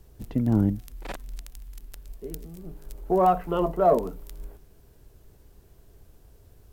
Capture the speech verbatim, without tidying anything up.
fifty-nine. Four oxen on a plough.